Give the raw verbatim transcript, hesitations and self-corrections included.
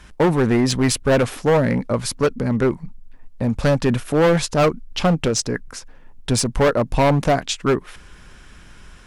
Over these we spread a flooring of split bamboo, and planted four stout chunta sticks to support a palm-thatched roof.